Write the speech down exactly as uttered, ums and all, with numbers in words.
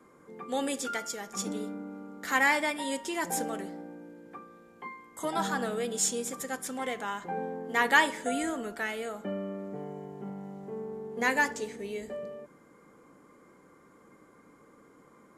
もみじたちは散り、枯枝に雪が積もる。木の葉の上に新雪が積もれば、長い冬を迎えよう。長き冬。